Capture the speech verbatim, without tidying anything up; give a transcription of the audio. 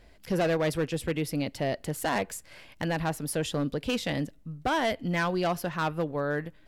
because otherwise we're just reducing it to, to sex, and that has some social implications. But now we also have the word